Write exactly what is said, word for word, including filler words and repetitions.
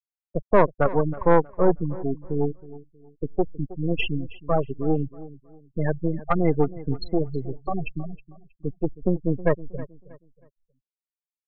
The thought that would involve urgency to the Assistant Commissioner's private room, he had been unable to conceal his astonishment, was distinctly vexing.